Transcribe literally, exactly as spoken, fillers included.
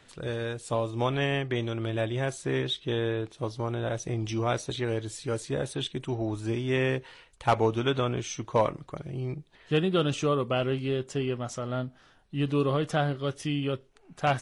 سازمان بین‌المللی هستش که سازمان از انجیو هستش که غیر سیاسی هستش که تو حوزه تبادل دانشجو کار میکنه. این یعنی دانشجوها رو برای طی مثلا یه دوره‌های تحقیقاتی یا تحت